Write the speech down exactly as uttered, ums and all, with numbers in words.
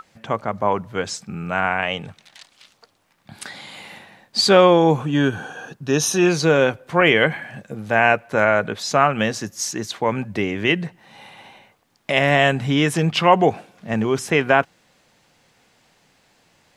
talk about verse nine. So you, this is a prayer that uh, the psalmist, it's it's from David, and he is in trouble. And he will say that